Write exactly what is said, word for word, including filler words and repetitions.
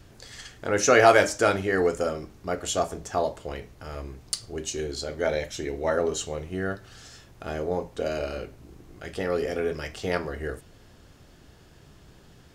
And I'll show you how that's done here with um, Microsoft IntelliPoint, um, which is, I've got actually a wireless one here. I won't, uh, I can't really edit in my camera here.